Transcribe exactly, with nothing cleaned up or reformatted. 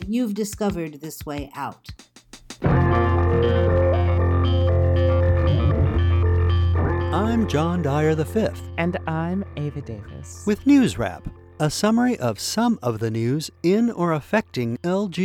you've discovered this way out. I'm John Dyer the fifth. And I'm Ava Davis. With News Wrap, a summary of some of the news in or affecting L G B T